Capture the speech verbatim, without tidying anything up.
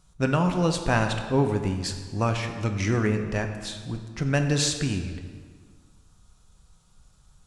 The Nautilus passed over these lush, luxuriant depths with tremendous speed.